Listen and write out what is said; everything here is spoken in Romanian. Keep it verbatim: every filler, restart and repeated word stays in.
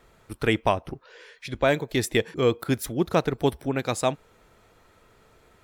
trei patru. Și după aia încă o chestie, câți woodcutter pot pune ca să am